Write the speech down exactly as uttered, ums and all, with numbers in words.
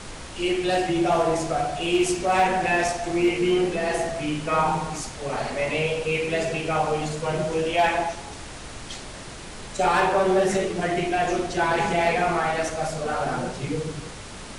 a plus b का whole square, a square plus two A B plus b का square. मैंने a plus b का whole square बोल दिया है। चार को अंदर से मल्टीप्लाई, जो चार क्या आएगा माइनस का सोलह बराबर जीरो।